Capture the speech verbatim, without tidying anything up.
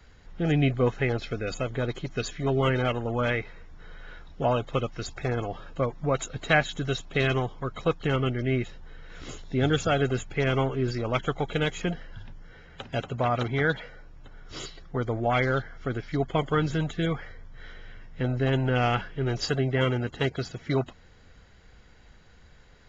I'm going to need both hands for this. I've got to keep this fuel line out of the way while I put up this panel. But what's attached to this panel or clipped down underneath, the underside of this panel is the electrical connection at the bottom here, where the wire for the fuel pump runs into, and then uh, and then sitting down in the tank is the fuel pump.